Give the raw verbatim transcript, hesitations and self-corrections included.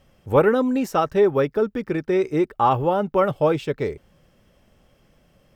વર્ણમની સાથે વૈકલ્પિક રીતે એક આહ્વાન પણ હોઈ શકે.